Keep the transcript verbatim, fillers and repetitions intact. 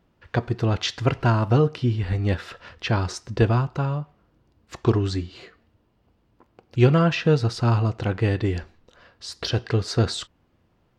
Kapitola čtvrtá. Velký hněv. Část devátá. V kruzích. Jonáše zasáhla tragédie. Střetl se s